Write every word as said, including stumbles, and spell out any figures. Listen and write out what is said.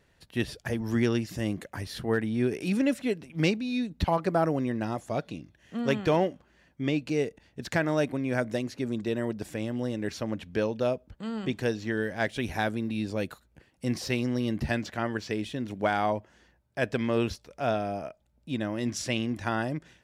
Just, I really think, I swear to you, even if you, maybe you talk about it when you're not fucking. Mm. Like, don't make it, it's kind of like when you have Thanksgiving dinner with the family and there's so much buildup mm. because you're actually having these, like, insanely intense conversations while at the most, uh, you know, insane time.